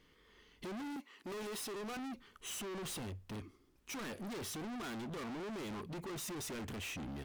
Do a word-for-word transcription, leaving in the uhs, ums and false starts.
E noi, noi esseri umani, solo sette, cioè gli esseri umani dormono meno di qualsiasi altra scimmia.